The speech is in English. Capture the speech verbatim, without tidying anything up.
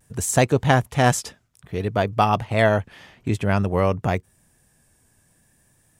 The psychopath test, created by Bob Hare, used around the world by